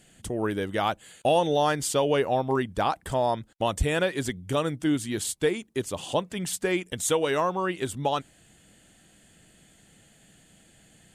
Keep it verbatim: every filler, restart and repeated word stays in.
they've got online, selway armory dot com. Montana is a gun enthusiast state. It's a hunting state, and Selway Armory is Montana.